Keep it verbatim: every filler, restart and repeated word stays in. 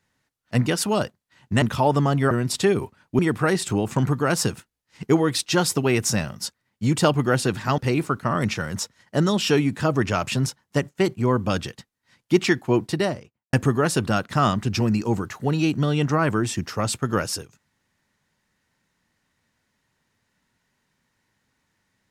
And guess what? Now call them on your insurance too with your price tool from Progressive. It works just the way it sounds. You tell Progressive how to pay for car insurance, and they'll show you coverage options that fit your budget. Get your quote today at Progressive dot com to join the over twenty-eight million drivers who trust Progressive.